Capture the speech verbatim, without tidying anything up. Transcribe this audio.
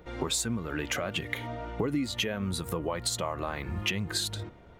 were similarly tragic. Were these gems of the White Star Line jinxed?